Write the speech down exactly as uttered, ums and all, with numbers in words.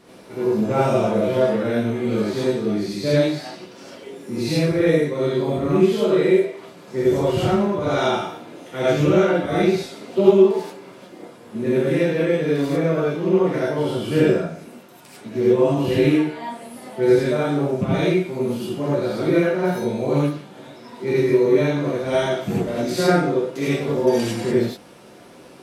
Fue fundada la cooperativa por el año mil novecientos dieciséis y siempre con el compromiso de esforzarnos para ayudar al país todo, independientemente del gobierno de turno, que la cosa suceda y que podamos seguir presentando un país con sus puertas abiertas, como hoy este gobierno está focalizando esto con ustedes.